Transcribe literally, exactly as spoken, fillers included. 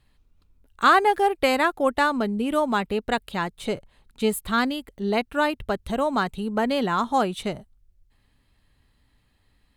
આ નગર ટેરાકોટા મંદિરો માટે પ્રખ્યાત છે, જે સ્થાનિક લેટરાઇટ પથ્થરોમાંથી બનેલા હોય છે.